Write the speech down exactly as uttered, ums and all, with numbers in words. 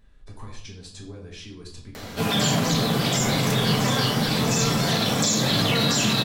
The question as to whether she was to become